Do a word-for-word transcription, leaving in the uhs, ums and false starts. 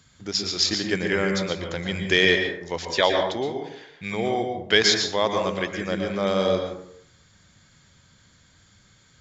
да се засили генерирането на витамин D в тялото, но без това да навреди, нали, на